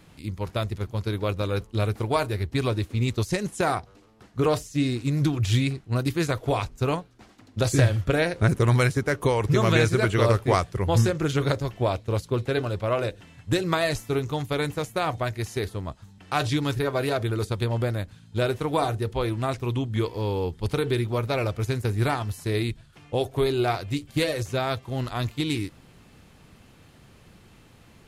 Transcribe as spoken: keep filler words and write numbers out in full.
importanti per quanto riguarda la, la retroguardia, che Pirlo ha definito senza grossi indugi una difesa a quattro da sì. sempre. Non ve ne siete accorti, non ma abbiamo sempre accorti. giocato a quattro. Ho sempre giocato a quattro. Ascolteremo le parole del maestro in conferenza stampa, anche se insomma a geometria variabile, lo sappiamo bene, la retroguardia. Poi un altro dubbio oh, potrebbe riguardare la presenza di Ramsey o quella di Chiesa, con anche lì